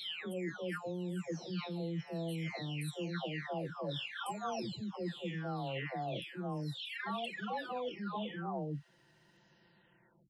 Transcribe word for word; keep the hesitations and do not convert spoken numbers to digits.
know that you don't know what you don't know.